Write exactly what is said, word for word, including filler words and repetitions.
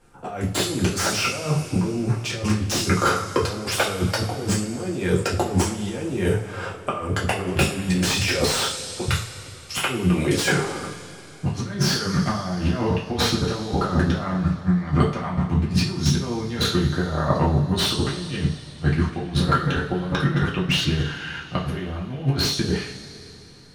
А Кинг США был Чарли Кинг, потому что такое внимание, такое влияние, которое мы видим сейчас. Вот, что вы думаете? Знаете, я вот после того, когда Трамп победил, сделал несколько выступлений, таких полузакрытых, полуоткрытых, в том числе в РИА Новости.